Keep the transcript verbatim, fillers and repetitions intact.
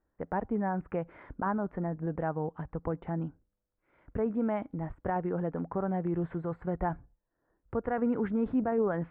Partizánske, Bánovce nad Vrbavou a Topoľčany. Prejdeme na správy ohľadom koronavírusu zo sveta. Potraviny už nechýbajú len v